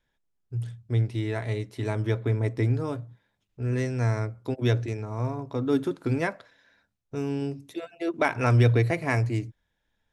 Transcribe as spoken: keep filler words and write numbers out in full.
Mình thì lại chỉ làm việc về máy tính thôi, nên là công việc thì nó có đôi chút cứng nhắc. Ừm, chứ như bạn làm việc với khách hàng thì